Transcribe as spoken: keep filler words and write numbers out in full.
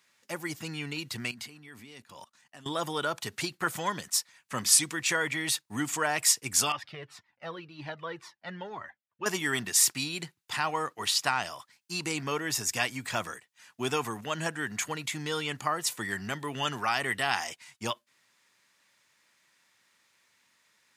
Everything you need to maintain your vehicle and level it up to peak performance, from superchargers, roof racks, exhaust kits, L E D headlights, and more. Whether you're into speed, power, or style, eBay Motors has got you covered. With over one hundred twenty-two million parts for your number one ride or die, you'll